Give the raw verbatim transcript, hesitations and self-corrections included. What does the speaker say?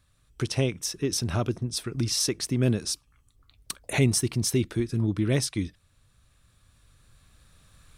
protect its inhabitants for at least sixty minutes. Hence, they can stay put and will be rescued.